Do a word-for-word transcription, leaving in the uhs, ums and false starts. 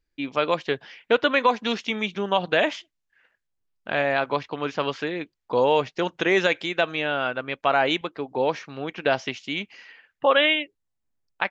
e vai gostando. Eu também gosto dos times do Nordeste. É, eu gosto, como eu disse a você, gosto. Tem um três aqui da minha, da minha Paraíba que eu gosto muito de assistir. Porém,